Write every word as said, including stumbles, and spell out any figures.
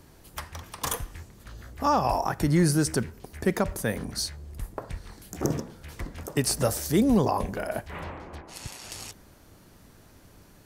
Oh, I could use this to pick up things. It's the thing longer.